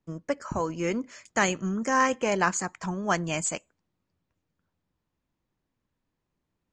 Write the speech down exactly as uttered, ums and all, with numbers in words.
碧豪苑第五街嘅垃圾桶搵野食